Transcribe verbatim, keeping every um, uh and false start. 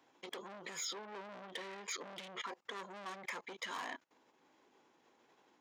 des Solow-Modells um den Faktor Humankapital.